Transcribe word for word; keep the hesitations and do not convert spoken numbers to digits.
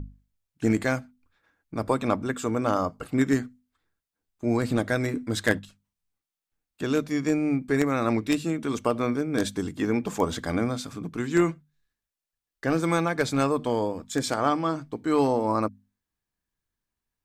γενικά να πάω και να μπλέξω με ένα παιχνίδι που έχει να κάνει με σκάκι. Και λέω ότι δεν περίμενα να μου τύχει, τέλος πάντων δεν είναι στη τελική, δεν μου το φόρεσε κανένας αυτό το preview. Κανένας δεν με ανάγκασε να δω το Chessarama, το οποίο ανα...